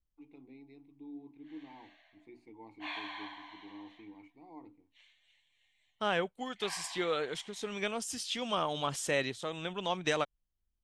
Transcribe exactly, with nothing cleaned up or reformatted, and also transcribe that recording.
também dentro do tribunal. Não sei se você gosta de coisa dentro do tribunal, assim, eu acho da hora, cara. Ah, eu curto assistir. Eu acho que, se eu não me engano, eu assisti uma, uma série, só não lembro o nome dela.